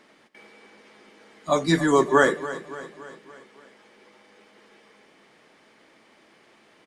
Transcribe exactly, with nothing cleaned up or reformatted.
I'll give you a break.